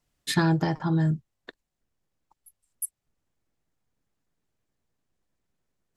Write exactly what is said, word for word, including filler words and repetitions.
山带他们。